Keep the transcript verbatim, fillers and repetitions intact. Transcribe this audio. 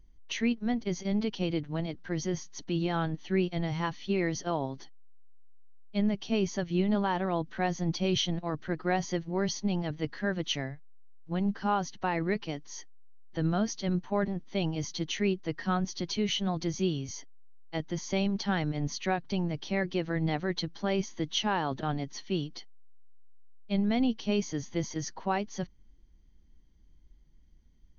Treatment is indicated when it persists beyond three and a half years old. In the case of unilateral presentation or progressive worsening of the curvature, when caused by rickets, the most important thing is to treat the constitutional disease, at the same time instructing the caregiver never to place the child on its feet. In many cases this is quite sufficient.